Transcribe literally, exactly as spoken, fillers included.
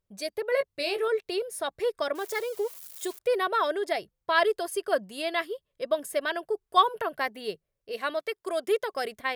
ଯେତେବେଳେ ପେ'-ରୋଲ୍ ଟିମ୍ ସଫେଇ କର୍ମଚାରୀଙ୍କୁ ଚୁକ୍ତିନାମା ଅନୁଯାୟୀ ପାରିତୋଷିକ ଦିଏ ନାହିଁ ଏବଂ ସେମାନଙ୍କୁ କମ୍ ଟଙ୍କା ଦିଏ, ଏହା ମୋତେ କ୍ରୋଧିତ କରିଥାଏ।